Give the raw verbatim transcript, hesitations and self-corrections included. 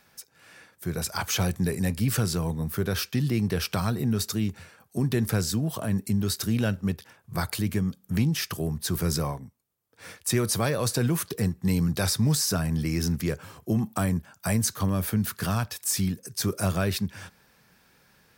für das Abschalten der Energieversorgung, für das Stilllegen der Stahlindustrie und den Versuch, ein Industrieland mit wackeligem Windstrom zu versorgen. C O zwei aus der Luft entnehmen, das muss sein, lesen wir, um ein eins Komma fünf Grad Ziel zu erreichen.